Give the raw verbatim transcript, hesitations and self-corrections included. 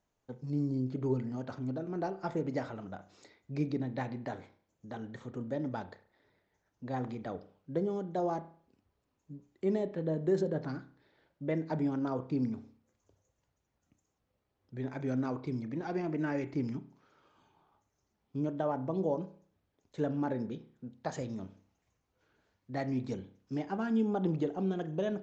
ak nit ñi ci dugal ñoo tax ñu dal man daal affaire bi jaaxal na ma daal géej gi nag daal di dal dal defatul benn bàgg gaal gi daw dañoo dawaat une heure de deux heures de temps benn avion naaw tiim ñu bi avion naaw tiim ñu bi nu avion bi naawee tiim ñu ñu dawaat ba ngoon ci la marine bi tase ñun daal ñuy jël mais avant ñuy marine bi jël am na nag beneen